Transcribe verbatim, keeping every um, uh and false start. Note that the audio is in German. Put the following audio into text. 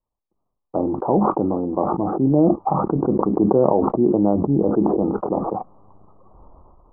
Beim Kauf der neuen Waschmaschine achtete Brigitte auf die Energieeffizienzklasse.